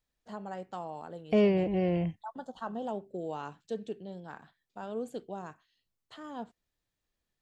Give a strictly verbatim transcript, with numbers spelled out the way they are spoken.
ทำอะไรต่ออะไรอย่างเอองี้ใช่ไหมเออแล้วมันจะทำให้เรากลัวจนจุดหนึ่งอ่ะปาก็รู้สึกว่าถ้า